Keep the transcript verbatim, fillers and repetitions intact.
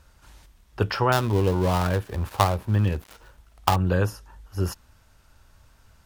The tram will arrive in five minutes unless this